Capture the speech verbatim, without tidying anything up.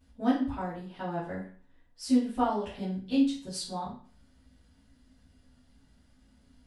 One party, however, soon followed him into the swamp.